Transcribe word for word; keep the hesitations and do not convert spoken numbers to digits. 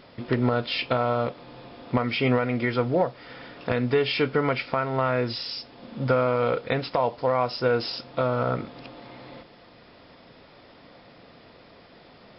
pretty much uh, my machine running Gears of War. And this should pretty much finalize the install process um,